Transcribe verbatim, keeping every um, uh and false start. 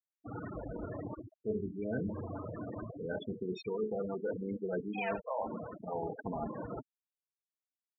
Say it again. They're asking for the source. I don't know what that means, but I do know. Oh, come on.